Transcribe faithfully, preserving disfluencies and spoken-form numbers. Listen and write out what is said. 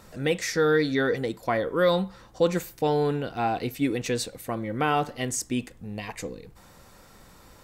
Make sure you're in a quiet room. Hold your phone uh, a few inches from your mouth and speak naturally.